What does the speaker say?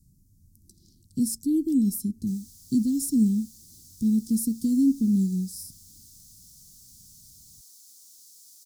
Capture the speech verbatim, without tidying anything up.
Escribe la cita y dásela para que se queden con ellos.